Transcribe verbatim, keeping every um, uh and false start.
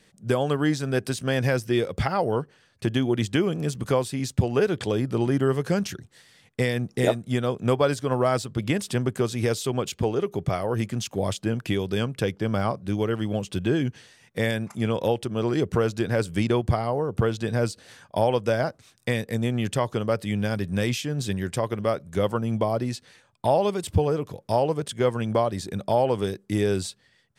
The only reason that this man has the power to do what he's doing is because he's politically the leader of a country. And, and yep. you know, nobody's going to rise up against him because he has so much political power. He can squash them, kill them, take them out, do whatever he wants to do. And, you know, ultimately a president has veto power. A president has all of that. And, and then you're talking about the United Nations and you're talking about governing bodies. All of it's political. All of it's governing bodies. And all of it is